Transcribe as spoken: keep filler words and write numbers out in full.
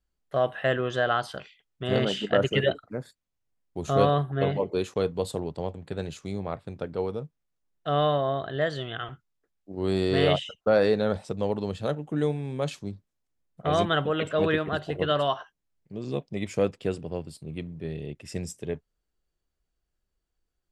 طب حلو زي العسل. تمام، اجيب ماشي بقى ادي شويه كده. الفراخ وشويه اه بصل ماشي. برضه، ايه شويه بصل وطماطم كده نشويهم، عارف انت الجو ده. اه اه لازم يا عم. وعشان ماشي. بقى ايه نعمل حسابنا برضه مش هناكل كل يوم مشوي، اه عايزين ما انا بقول نجيب لك شويه اول يوم اكياس اكل كده بطاطس. راح. بالظبط، نجيب شويه اكياس بطاطس، نجيب آه، كيسين ستريب.